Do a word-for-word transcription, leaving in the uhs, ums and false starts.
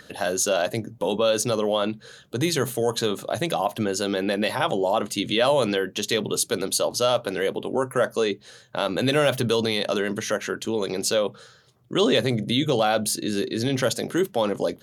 It has, uh, I think, Boba is another one. But these are forks of, I think, optimism. And then they have a lot of T V L, and they're just able to spin themselves up, and they're able to work correctly. Um, and they don't have to build any other infrastructure or tooling. And so really, I think the Yuga Labs is is an interesting proof point of like